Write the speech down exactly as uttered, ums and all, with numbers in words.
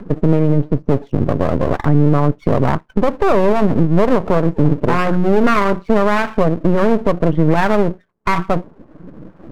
Recimo idem se sličnim dogodilo, a njima oči ovako. Da, to je jedan vrlo koristan. A njima oči ovako i oni to proživljavaju, a sad